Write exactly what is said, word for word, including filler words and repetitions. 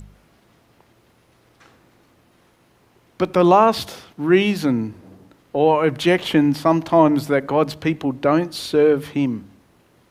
But the last reason or objection sometimes that God's people don't serve him